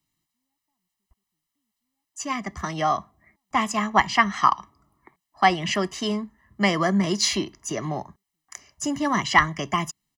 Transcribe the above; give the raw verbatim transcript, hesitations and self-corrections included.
亲爱的朋友，大家晚上好，欢迎收听美文美曲节目。今天晚上给大家